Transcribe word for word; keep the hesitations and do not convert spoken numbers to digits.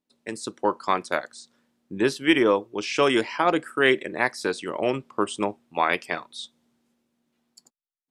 and support contacts. This video will show you how to create and access your own personal My Accounts.